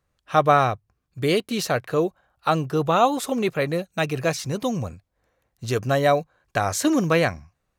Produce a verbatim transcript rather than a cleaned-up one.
हाबाब, बे टि-सार्टखौ आं गोबाव समनिफ्रायनो नागिरगासिनो दंमोन, जोबनायाव दासो मोनबाय आं।